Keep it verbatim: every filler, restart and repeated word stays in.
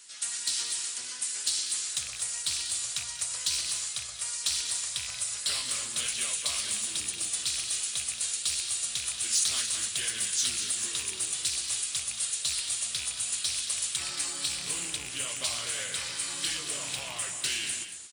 Move your body, feel the heartbeat.